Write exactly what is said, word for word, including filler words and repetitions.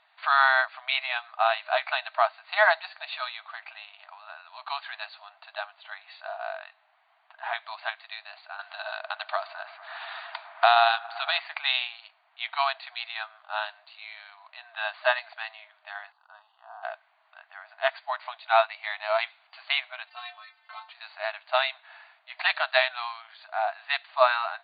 For, for Medium, I've outlined the process here. I'm just going to show you quickly, we'll, we'll go through this one to demonstrate uh, how both how to do this and, uh, and the process. Um, so basically, you go into Medium and you, in the settings menu, there is a, uh, there is an export functionality here. Now, I've, to save a bit of time, I've gone through this ahead of time. You click on download uh, zip file, and